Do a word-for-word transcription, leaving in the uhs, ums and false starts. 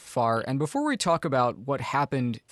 far. And before we talk about what happened